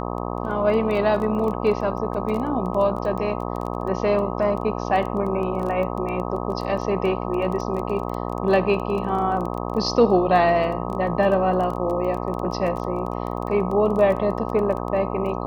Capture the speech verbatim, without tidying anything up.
हाँ वही मेरा भी मूड के हिसाब से, कभी ना बहुत ज़्यादा जैसे होता है कि एक्साइटमेंट नहीं है लाइफ में, तो कुछ ऐसे देख लिया जिसमें कि लगे कि हाँ कुछ तो हो रहा है, या डर वाला हो या फिर कुछ ऐसे। कहीं बोर बैठे तो फिर लगता है कि नहीं